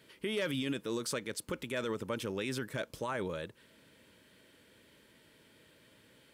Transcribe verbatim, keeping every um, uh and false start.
Here you have a unit that looks like it's put together with a bunch of laser cut plywood.